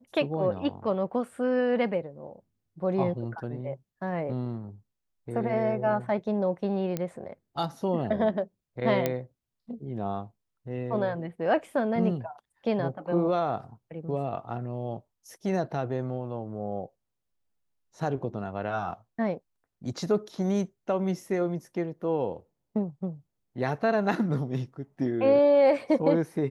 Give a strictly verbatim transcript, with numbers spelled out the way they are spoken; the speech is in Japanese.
結構一個残すレベルのボリューム感で。はい。うん。それが最近のお気に入りですね。あ、そうなの。へえ、いいな。へえ。そうなんですよ。あきさん何か好きな食べ物ありますか？僕は、あの、好きな食べ物もさることながら、はい。一度気に入ったお店を見つけると、うんうん。やたら何度も行くっていう、そういう性